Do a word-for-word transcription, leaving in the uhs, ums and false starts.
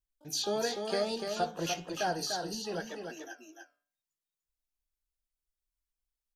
L'ascensore Kane fa precipitare e salire la cabina.